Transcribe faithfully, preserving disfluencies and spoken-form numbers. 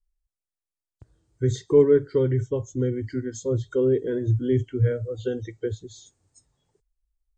Vesicle retrodeflux may be treated surgically and is believed to have a genetic basis.